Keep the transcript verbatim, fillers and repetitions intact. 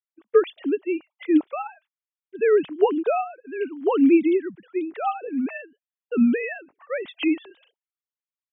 First Timothy two five. There is one God, and there is one mediator between God and men, the man, Christ Jesus.